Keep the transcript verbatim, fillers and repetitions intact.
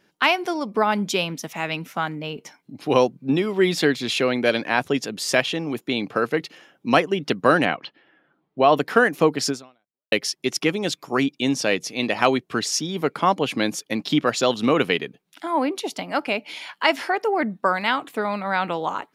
I am the LeBron James of having fun, Nate. Well, new research is showing that an athlete's obsession with being perfect might lead to burnout. While the current focus is on athletics, it's giving us great insights into how we perceive accomplishments and keep ourselves motivated. Oh, interesting. Okay. I've heard the word burnout thrown around a lot.